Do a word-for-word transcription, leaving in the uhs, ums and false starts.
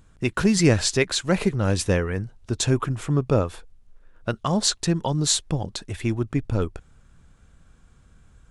The ecclesiastics recognized therein the token from above, and asked him on the spot if he would be pope.